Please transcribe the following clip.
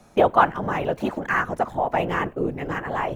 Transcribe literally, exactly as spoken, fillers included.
เดี๋ยวก่อนเอาใหม่แล้วที่คุณอาเขาจะขอไปงานอื่นเนี่ยงานอะไร